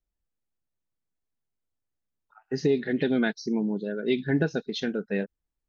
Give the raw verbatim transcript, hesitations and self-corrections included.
आधे से एक घंटे में मैक्सिमम हो जाएगा, एक घंटा सफिशियंट होता है यार।